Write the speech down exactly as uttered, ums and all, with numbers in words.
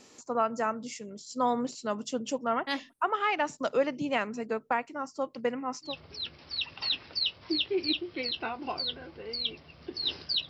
hastalanacağımı düşünmüşsün, olmuşsun, o bu çok, çok normal. Heh. Ama hayır, aslında öyle değil yani. Mesela Gökberk'in hasta olup da benim hasta olup... İki, iki kez daha bağırmadan söyleyeyim.